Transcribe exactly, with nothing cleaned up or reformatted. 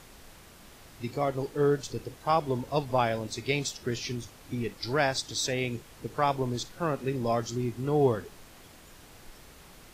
The Cardinal urged that the problem of violence against Christians be addressed, saying the problem is currently largely ignored.